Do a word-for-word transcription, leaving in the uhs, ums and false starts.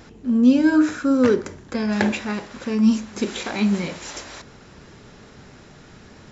New food that I'm try planning to try next